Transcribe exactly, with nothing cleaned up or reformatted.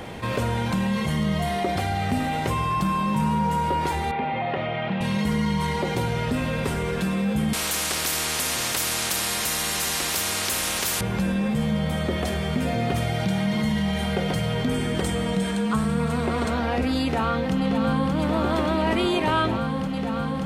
아리랑 아리랑